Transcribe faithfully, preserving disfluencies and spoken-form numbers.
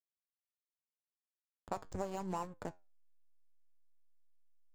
как твоя мамка